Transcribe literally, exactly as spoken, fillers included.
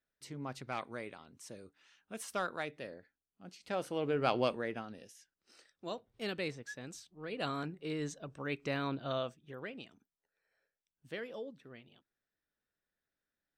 too much about radon. So let's start right there. Why don't you tell us a little bit about what radon is? Well, in a basic sense, radon is a breakdown of uranium. Very old uranium.